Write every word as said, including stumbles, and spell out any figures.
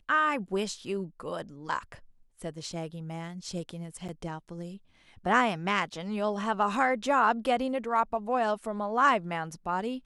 "I wish you good luck," said the Shaggy Man, shaking his head doubtfully. "But I imagine you'll have a hard job getting a drop of oil from a live man's body